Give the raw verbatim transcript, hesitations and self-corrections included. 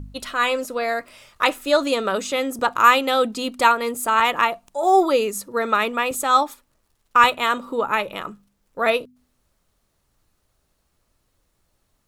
times where I feel the emotions, but I know deep down inside, I always remind myself, I am who I am, right?